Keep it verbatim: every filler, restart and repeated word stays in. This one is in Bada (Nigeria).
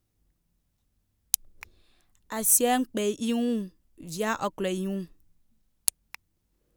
Asian kpei iwuh via oklo iwuh.